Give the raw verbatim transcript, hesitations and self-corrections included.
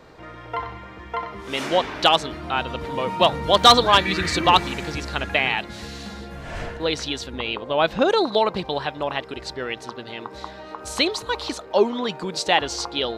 I mean, what doesn't out of the promote? Well, what doesn't when I'm using Tsubaki because he's kind of bad. At least he is for me. Although I've heard a lot of people have not had good experiences with him. Seems like his only good stat is skill.